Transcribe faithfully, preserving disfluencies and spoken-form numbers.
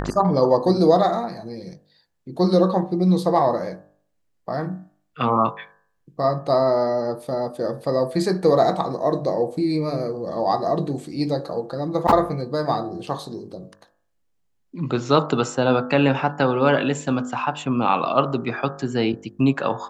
سهلة، هو كل ورقة يعني كل رقم فيه منه سبع ورقات، فاهم؟ اه. فانت ف... ف... فلو في ست ورقات على الارض، او في او على الارض وفي ايدك او الكلام ده، فاعرف ان الباقي مع الشخص اللي قدامك. بالظبط، بس انا بتكلم حتى والورق لسه ما اتسحبش من على الارض، بيحط زي تكنيك او